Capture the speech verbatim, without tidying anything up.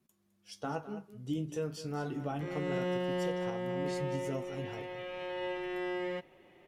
Staaten, die internationale Übereinkommen ratifiziert haben, müssen diese auch einhalten.